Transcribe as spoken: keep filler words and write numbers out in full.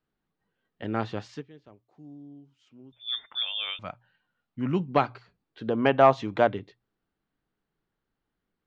and as you're sipping some cool, smooth, you look back to the medals you've gathered.